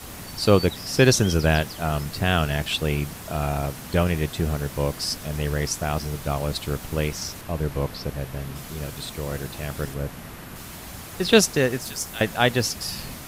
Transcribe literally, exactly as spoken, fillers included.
So the citizens of that um, town actually uh, donated two hundred books, and they raised thousands of dollars to replace other books that had been, you know, destroyed or tampered with. It's just, it's just, I, I just,